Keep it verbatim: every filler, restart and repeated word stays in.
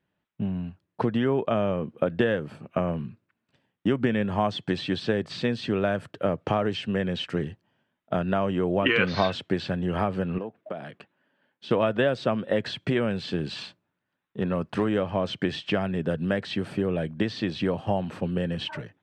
Mm. Could you, uh, uh, Dev, um, you've been in hospice, you said, since you left uh, parish ministry, uh, now you're working yes. hospice and you haven't looked back. So are there some experiences, you know, through your hospice journey that makes you feel like this is your home for ministry?